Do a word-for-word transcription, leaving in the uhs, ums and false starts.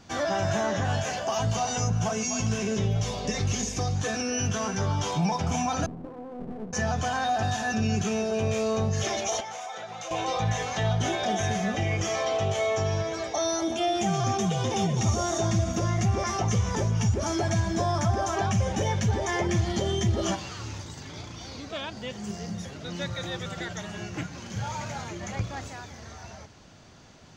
पागल भइले देखि सतेन्द्र मखमल जवानी हो देख